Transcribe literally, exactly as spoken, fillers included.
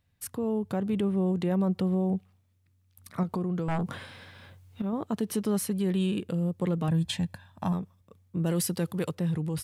karbidovou, diamantovou a korundovou. Jo? A teď se to zase dělí uh, podle barviček a berou se to jakoby o té hrubosti.